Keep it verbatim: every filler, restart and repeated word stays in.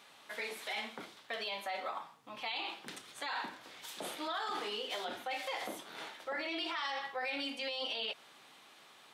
free spin for the inside roll, okay? So slowly, it looks like this. We're gonna be have we're gonna be doing a